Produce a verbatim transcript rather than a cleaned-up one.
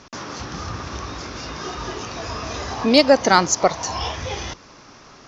мегатранспорт